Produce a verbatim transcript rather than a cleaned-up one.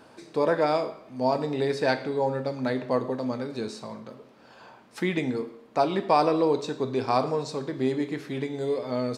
త్వరగా మార్నింగ్ లేసి యాక్టివ్గా ఉండటం, నైట్ పడుకోవడం అనేది చేస్తూ ఉంటారు. ఫీడింగ్, తల్లి పాలల్లో వచ్చే కొద్ది హార్మోన్స్ తోటి బేబీకి ఫీడింగ్